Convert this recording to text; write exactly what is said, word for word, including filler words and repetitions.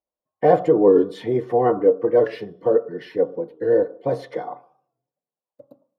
Afterwards, he formed a production partnership with Eric Pleskow.